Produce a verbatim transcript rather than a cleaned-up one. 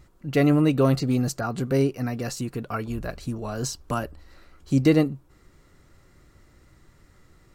genuinely going to be nostalgia bait, and I guess you could argue that he was, but he didn't